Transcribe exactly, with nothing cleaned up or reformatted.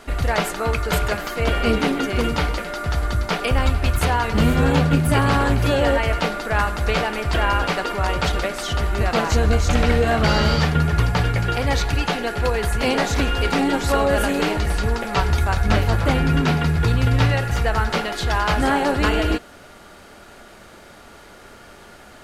Tras voltas café e té. E la impizza un feu, e di mantia la a comprar bella metà da qual ci avessi studiato avanti. E ha scritto una poesia, e ha scritto una poesia, la televisione man fa tempo. In un davanti a una casa,